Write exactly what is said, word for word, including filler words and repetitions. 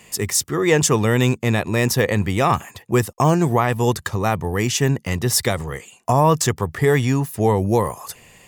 Experiential learning in Atlanta and beyond with unrivaled collaboration and discovery, all to prepare you for a world